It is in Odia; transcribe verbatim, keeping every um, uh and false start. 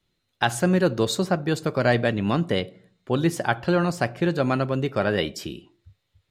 ଆସାମୀର ଦୋଷ ସାବ୍ୟସ୍ତ କରାଇବା ନିମନ୍ତେ ପୋଲିସ ଆଠ ଜଣ ସାକ୍ଷୀର ଜମାନବନ୍ଦୀ କରାଯାଇଛି ।